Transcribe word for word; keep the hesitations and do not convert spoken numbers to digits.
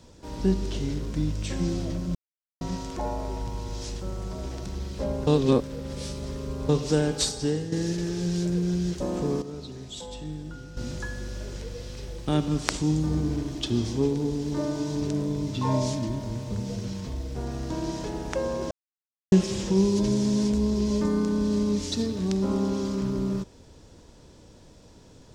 that can't be true. Oh, oh, that's there for others too. I'm a fool to hold you. I'm a fool to hold you.